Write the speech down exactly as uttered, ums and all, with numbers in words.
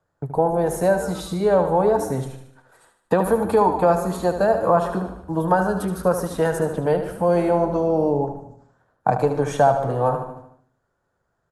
Me convencer a assistir, eu vou e assisto. Tem um filme que eu, que eu assisti até, eu acho que um dos mais antigos que eu assisti recentemente foi um do, aquele do Chaplin lá.